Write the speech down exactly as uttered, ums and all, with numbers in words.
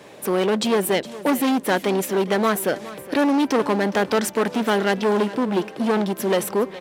Zoelogieze, o zeiță a tenisului de masă. Renumitul comentator sportiv al radioului public, Ion Ghițulescu,